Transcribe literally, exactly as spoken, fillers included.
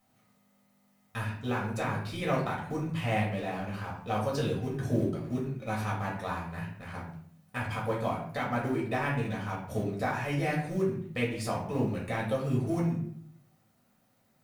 อะหลังจากที่เราตัดหุ้นแพงไปแล้วนะครับเราก็จะเหลือหุ้นถูกกับหุ้นราคาปานกลางนะนะครับอ่ะพักไว้ก่อนกลับมาดูอีกด้านหนึ่งนะครับผมจะให้แยกหุ้นเป็นอีกสองกลุ่มเหมือนกันก็คือหุ้น